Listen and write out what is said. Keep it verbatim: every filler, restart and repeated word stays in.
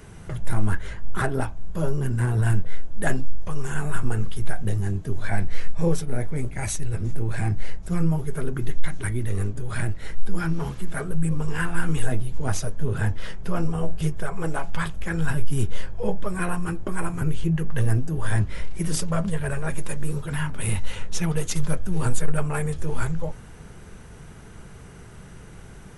Pertama adalah pengenalan dan pengalaman kita dengan Tuhan. Oh saudaraku yang kasih dalam Tuhan, Tuhan mau kita lebih dekat lagi dengan Tuhan. Tuhan mau kita lebih mengalami lagi kuasa Tuhan. Tuhan mau kita mendapatkan lagi oh pengalaman-pengalaman hidup dengan Tuhan. Itu sebabnya kadang-kadang kita bingung, kenapa ya saya udah cinta Tuhan, saya udah melayani Tuhan, kok